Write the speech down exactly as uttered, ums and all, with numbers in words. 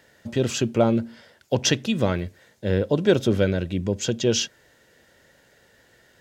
pierwszy plan oczekiwań odbiorców energii, bo przecież